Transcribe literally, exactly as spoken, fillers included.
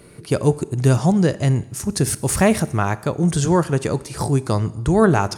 je ook de handen en voeten vrij gaat maken om te zorgen dat je ook die groei kan door laten